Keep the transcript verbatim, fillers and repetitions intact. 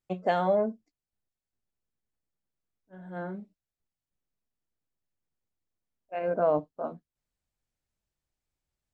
Então, aham, para a Europa.